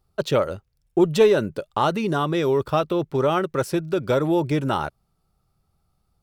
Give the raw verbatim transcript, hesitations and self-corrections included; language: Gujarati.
વિંધ્યાચળ, ઉજ્જયંત આદિ નામે ઓળખાતો પુરાણ પ્રસિદ્ધ ગરવો ગિરનાર.